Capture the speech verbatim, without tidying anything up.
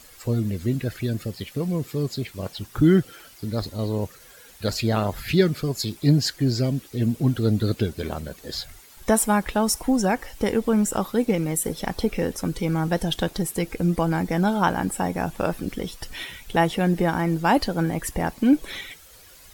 folgende Winter vierundvierzig fünfundvierzig war zu kühl, sodass also das Jahr vierundvierzig insgesamt im unteren Drittel gelandet ist. Das war Klaus Kusak, der übrigens auch regelmäßig Artikel zum Thema Wetterstatistik im Bonner Generalanzeiger veröffentlicht. Gleich hören wir einen weiteren Experten.